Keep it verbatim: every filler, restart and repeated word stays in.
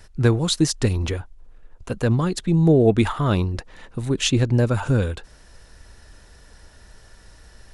There was this danger, that there might be more behind of which she had never heard.